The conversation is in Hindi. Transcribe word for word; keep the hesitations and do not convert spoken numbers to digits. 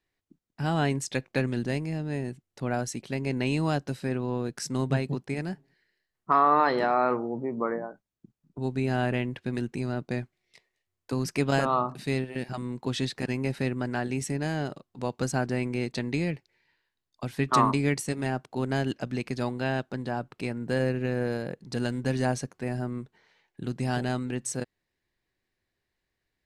हाँ वहाँ इंस्ट्रक्टर मिल जाएंगे हमें, थोड़ा सीख लेंगे। नहीं हुआ तो फिर वो एक स्नो बाइक होती है ना, हाँ तो यार वो भी बढ़िया। वो भी यहाँ रेंट पे मिलती है वहाँ पे। तो उसके अच्छा। बाद फिर हम कोशिश करेंगे, फिर मनाली से ना वापस आ जाएंगे चंडीगढ़। और फिर हाँ चंडीगढ़ से मैं आपको ना अब लेके जाऊंगा पंजाब के अंदर, अ, जलंधर जा सकते हैं हम, लुधियाना, अमृतसर।